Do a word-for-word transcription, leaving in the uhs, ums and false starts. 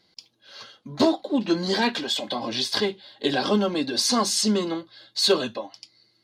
Beaucoup de miracles sont enregistrés et la renommée de saint Siménon se répand.